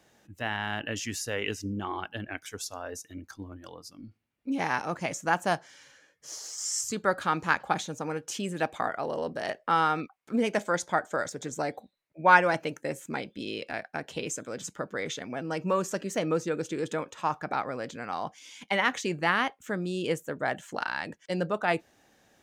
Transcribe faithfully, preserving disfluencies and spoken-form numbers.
that, as you say, is not an exercise in colonialism? Yeah. Okay. So that's a super compact question. So I'm going to tease it apart a little bit. Um, let me take the first part first, which is like, why do I think this might be a, a case of religious appropriation when, like most, like you say, most yoga studios don't talk about religion at all. And actually that for me is the red flag. In the book, I